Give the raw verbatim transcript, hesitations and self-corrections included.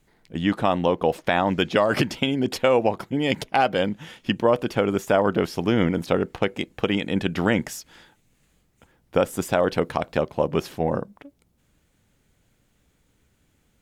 A Yukon local found the jar containing the dough while cleaning a cabin. He brought the dough to the sourdough saloon and started put, putting it into drinks. Thus, the Sourdough Cocktail Club was formed.